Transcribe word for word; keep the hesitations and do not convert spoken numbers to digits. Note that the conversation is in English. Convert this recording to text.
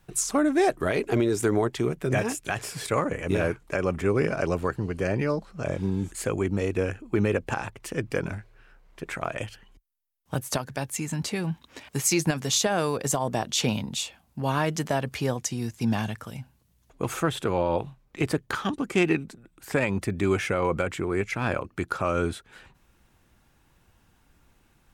That's sort of it, right? I mean, is there more to it than that's, that? That's the story. I mean, yeah. I, I love Julia. I love working with Daniel. And so we made a we made a pact at dinner to try it. Let's talk about season two. The season of the show is all about change. Why did that appeal to you thematically? Well, first of all, it's a complicated thing to do a show about Julia Child because